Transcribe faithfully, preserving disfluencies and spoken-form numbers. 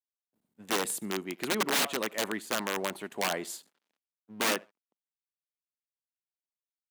this movie, because we would watch it like every summer once or twice, but